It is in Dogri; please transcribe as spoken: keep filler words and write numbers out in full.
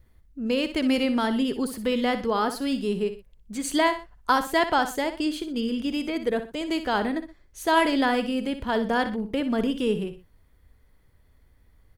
में ते मेरे माली उस बेल्लै दुआस होई गे हे जिसलै आस्सै पास्सै किश नीलगिरी दे दरख्तें दे कारण साढ़े लाए गेदे फलदार बूह्टे मरी गे हे।